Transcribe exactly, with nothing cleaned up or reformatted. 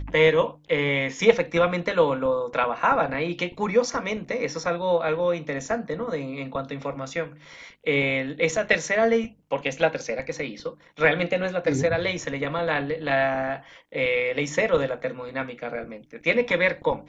pero eh, sí, efectivamente lo, lo trabajaban ahí, que curiosamente, eso es algo, algo interesante, ¿no? De- en cuanto a información. El- esa tercera ley, porque es la tercera que se hizo, realmente no es la Sí, tercera ley, se le llama la, le- la, eh, ley cero de la termodinámica realmente. Tiene que ver con